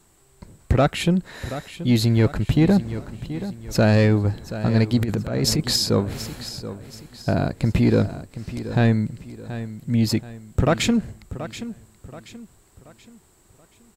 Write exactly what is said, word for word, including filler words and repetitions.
production, production using your computer. Using your computer. So, so I'm going to give you the basics of uh, computer, uh, computer home, home music production. Production. Production. Production.